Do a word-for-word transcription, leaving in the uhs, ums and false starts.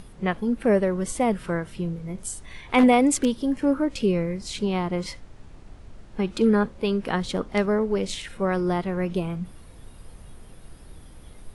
Nothing further was said for a few minutes, and then, speaking through her tears, she added, "I do not think I shall ever wish for a letter again."